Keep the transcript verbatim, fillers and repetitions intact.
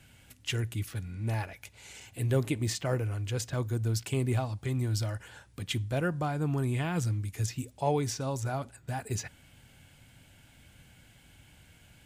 jerky fanatic. And don't get me started on just how good those candy jalapenos are, but you better buy them when he has them because he always sells out. That is